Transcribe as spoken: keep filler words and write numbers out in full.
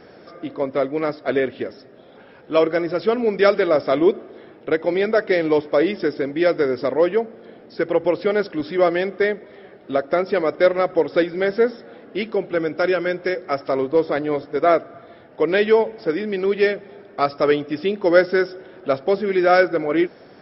y contra algunas alergias. La Organización Mundial de la Salud recomienda que en los países en vías de desarrollo se proporcione exclusivamente lactancia materna por seis meses y complementariamente hasta los dos años de edad. Con ello se disminuye hasta veinticinco veces las posibilidades de morir